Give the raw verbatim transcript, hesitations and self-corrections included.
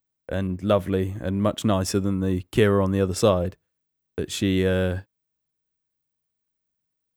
and lovely and much nicer than the Kira on the other side, that she uh,